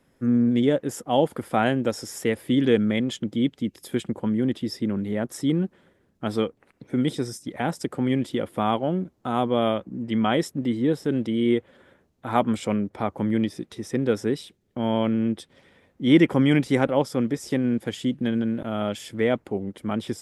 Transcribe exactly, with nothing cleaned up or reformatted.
Mir ist aufgefallen, dass es sehr viele Menschen gibt, die zwischen Communities hin und her ziehen. Also für mich ist es die erste Community-Erfahrung, aber die meisten, die hier sind, die haben schon ein paar Communities hinter sich. Und jede Community hat auch so ein bisschen verschiedenen äh, Schwerpunkt. Manche